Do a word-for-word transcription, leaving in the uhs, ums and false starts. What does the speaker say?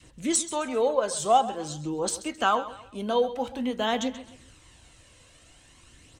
vistoriou as obras do hospital e, na oportunidade,